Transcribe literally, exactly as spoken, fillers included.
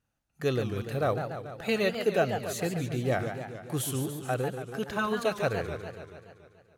गोलोम बोथोराव फेरेद गोदान खुसेर बिदैया गुसु आरो गोथाव जाथारो।